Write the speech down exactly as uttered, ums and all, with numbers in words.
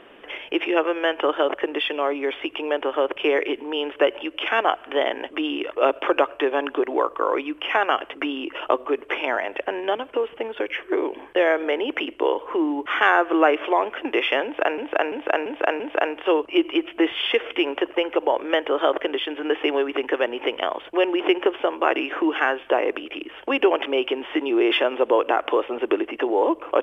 If you have a mental health condition or you're seeking mental health care, it means that you cannot then be a productive and good worker, or you cannot be a good parent. And none of those things are true. There are many people who have lifelong conditions, and and and and, and so it, it's this shifting to think about mental health conditions in the same way we think of anything else. When we think of somebody who has diabetes, we don't make insinuations about that person's ability to walk or